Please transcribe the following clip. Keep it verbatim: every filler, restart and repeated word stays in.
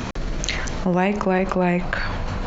лайк лайк лайк